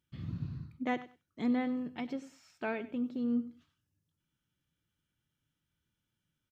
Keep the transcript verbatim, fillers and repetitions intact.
That and then I just started thinking